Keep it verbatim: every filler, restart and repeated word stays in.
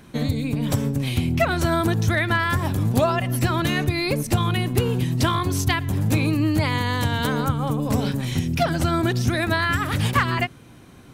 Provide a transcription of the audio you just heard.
Cause I'm a dreamer, what it's gonna be, it's gonna be, don't stop me now. Cause I'm a dreamer.